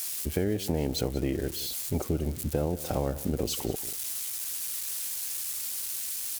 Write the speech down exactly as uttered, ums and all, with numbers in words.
various names over the years, including Bell Tower Middle School.